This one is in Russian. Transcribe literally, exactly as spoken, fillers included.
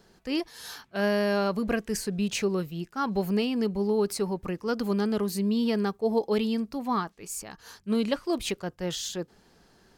е, вибрати собі чоловіка, бо в неї не було цього прикладу, вона не розуміє, на кого орієнтуватися. Ну і для хлопчика теж